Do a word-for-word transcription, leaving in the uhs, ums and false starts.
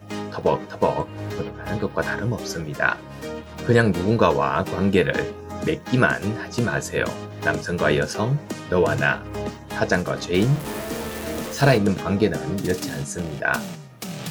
터벅터벅 돌아가는 것과 다름없습니다. 그냥 누군가와 관계를 맺기만 하지 마세요. 남성과 여성, 너와 나, 타장과 죄인. 살아있는 관계는 이렇지 않습니다.